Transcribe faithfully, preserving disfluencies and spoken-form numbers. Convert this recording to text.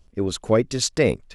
It was quite distinct.